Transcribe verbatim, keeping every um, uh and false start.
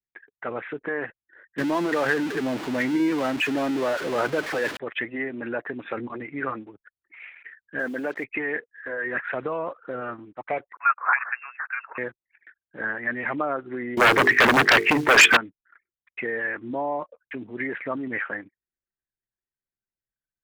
توسط امام راحل امام خمینی و همچنان وحدت و یکپارچگی ملت مسلمان ایران بود. ملتی که یک صدا فقط یعنی همه از روی وحدت کلمه تاکید داشتن که ما جمهوری اسلامی میخوایم.